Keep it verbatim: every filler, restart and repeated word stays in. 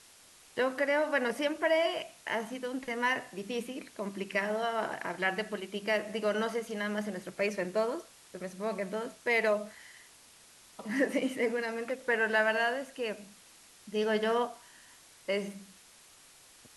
Yo creo, bueno, siempre ha sido un tema difícil, complicado a- hablar de política. Digo, no sé si nada más en nuestro país o en todos, pues me supongo que en todos, pero sí, seguramente. Pero la verdad es que, digo, yo, es,